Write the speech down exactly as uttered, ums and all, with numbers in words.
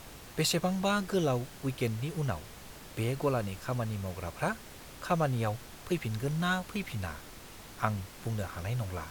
बेसेबांबा गोलाव विकेन्डनि उनाव बे गलानि खामानि मावग्राफ्रा खामानियाव फैफिनगोन ना फैफिना आं बुंनो हानाय नंला।